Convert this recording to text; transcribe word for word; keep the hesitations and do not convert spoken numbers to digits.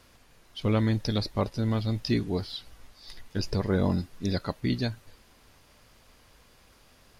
Solamente las partes más antiguas, el torreón y la capilla.